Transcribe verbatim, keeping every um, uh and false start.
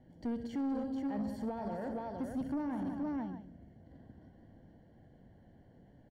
to chew and swallow is decline.